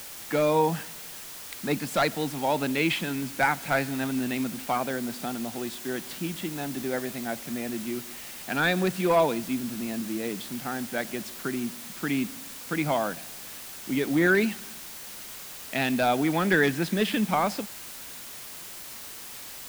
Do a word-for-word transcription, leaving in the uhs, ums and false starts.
Go, make disciples of all the nations, baptizing them in the name of the Father and the Son and the Holy Spirit, teaching them to do everything I've commanded you. And I am with you always, even to the end of the age. Sometimes that gets pretty, pretty, pretty hard. We get weary, and uh, we wonder, is this mission possible?